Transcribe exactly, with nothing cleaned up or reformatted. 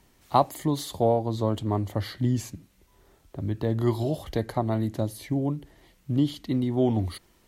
Abflussrohre sollte man verschließen, damit der Geruch der Kanalisation nicht in die Wohnung steigt.